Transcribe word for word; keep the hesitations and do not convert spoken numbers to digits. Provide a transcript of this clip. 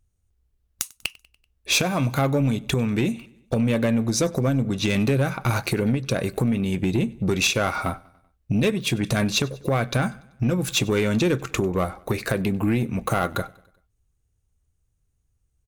Shaaha mukaaga omu itumbi, omuyaga niguza kuba nigugyendera aha kilomita ikumi n'ibiri buri shaaha. N'ebicu bitandikye kukwata n'obufuki bweyongere kutuuba kuhika diguri mukaaga.